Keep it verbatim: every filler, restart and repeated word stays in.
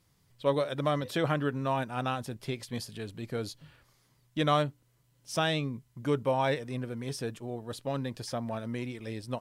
So I've got at the moment two hundred nine unanswered text messages because, you know, saying goodbye at the end of a message or responding to someone immediately is not